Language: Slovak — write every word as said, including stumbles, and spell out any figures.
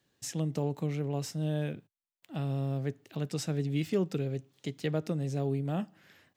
si len toľko, že vlastne uh, veď, ale to sa veď vyfiltruje, veď keď teba to nezaujíma,